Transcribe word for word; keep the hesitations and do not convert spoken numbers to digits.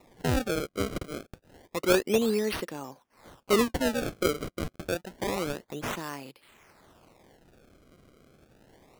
I wrote many years ago, and he put the fire inside.